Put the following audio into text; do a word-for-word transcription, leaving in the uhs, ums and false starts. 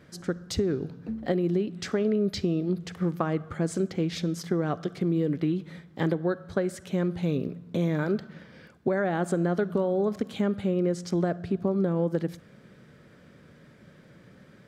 District two, an elite training team to provide presentations throughout the community and a workplace campaign. And whereas another goal of the campaign is to let people know that if